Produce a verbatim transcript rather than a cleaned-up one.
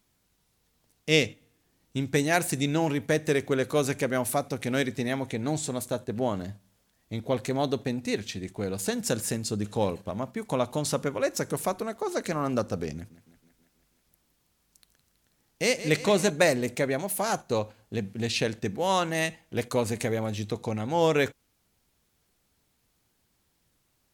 e impegnarsi di non ripetere quelle cose che abbiamo fatto che noi riteniamo che non sono state buone, in qualche modo pentirci di quello, senza il senso di colpa, ma più con la consapevolezza che ho fatto una cosa che non è andata bene. E le cose belle che abbiamo fatto, le, le scelte buone, le cose che abbiamo agito con amore,